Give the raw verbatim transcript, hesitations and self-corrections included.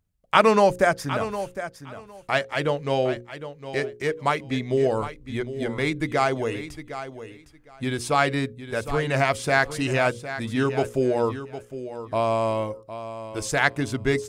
I don't know if that's enough. I don't know if that's enough. I, I don't know. I, I don't know. It, it might be more. Might be you, more. You made the guy wait. You, made the guy wait. you decided you that three and a half sacks he had the year before. Uh, the sack is a big